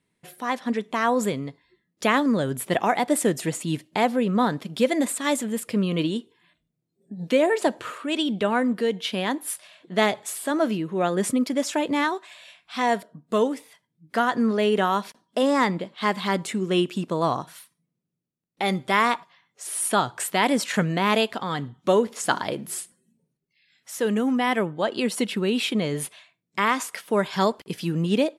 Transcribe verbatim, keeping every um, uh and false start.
five hundred thousand downloads that our episodes receive every month, given the size of this community, there's a pretty darn good chance that some of you who are listening to this right now have both gotten laid off and have had to lay people off. And that sucks. That is traumatic on both sides. So no matter what your situation is, ask for help if you need it.